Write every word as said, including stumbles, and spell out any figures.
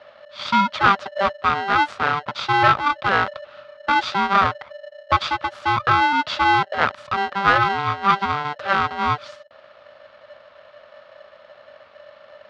She tried to get by my side, but she let me get. When she looked, but she could see only chili bits and grimy, regularly grown leaves.